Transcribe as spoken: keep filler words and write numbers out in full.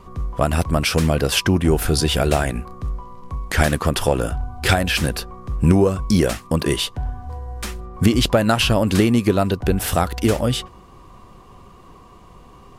Wann hat man schon mal das Studio für sich allein? Keine Kontrolle, kein Schnitt, nur ihr und ich. Wie ich bei Nascha und Leni gelandet bin, fragt ihr euch?